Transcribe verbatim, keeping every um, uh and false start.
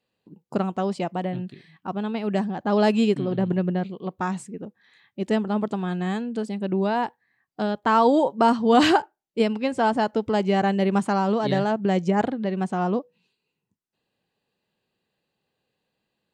kurang tahu siapa dan okay. apa namanya udah nggak tahu lagi gitu loh, hmm. udah benar-benar lepas gitu. Itu yang pertama pertemanan. Terus yang kedua uh, tahu bahwa ya mungkin salah satu pelajaran dari masa lalu yeah. adalah belajar dari masa lalu.